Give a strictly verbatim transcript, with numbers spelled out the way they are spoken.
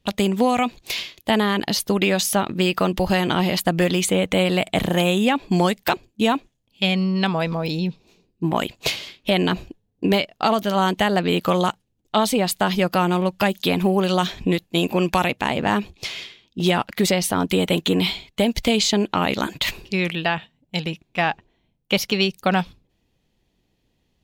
Ratin vuoro. Tänään studiossa viikon puheenaiheesta bölisee teille Reija, moikka, ja Henna, moi moi. Moi. Henna, me aloitellaan tällä viikolla asiasta, joka on ollut kaikkien huulilla nyt niin kuin pari päivää. Ja kyseessä on tietenkin Temptation Island. Kyllä, eli keskiviikkona